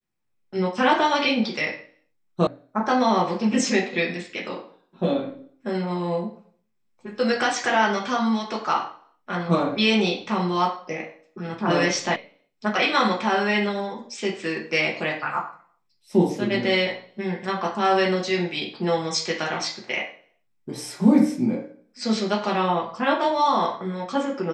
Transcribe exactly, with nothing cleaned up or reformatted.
あの、体は元気で、はい。頭はボケ始めてるんですけど、はい。あの、ずっと昔からあの、田んぼとか、あの、はい。家に田んぼあって、あの、田植えはい。したり。なんか今も田植えの季節で、これから。そうっすそよね。れで、うん、なんか田植えの準備、昨日もしてたらしくて。え、すごいっすね。そうそう、だから、体は、あの、家族の